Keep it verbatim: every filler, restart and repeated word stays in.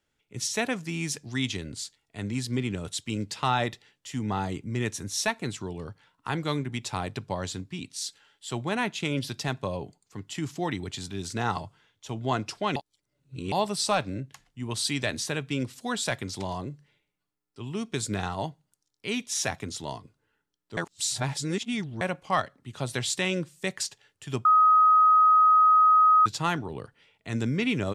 Instead of these regions and these MIDI notes being tied to my minutes and seconds ruler, I'm going to be tied to bars and beats. So when I change the tempo from two forty, which it is now, to one twenty, all of a sudden you will see that instead of being four seconds long, the loop is now eight seconds long. They're fascinatingly read apart because they're staying fixed to the, the time ruler. And the MIDI note